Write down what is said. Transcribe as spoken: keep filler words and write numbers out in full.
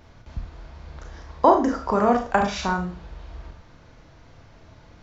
отдых курорт аршан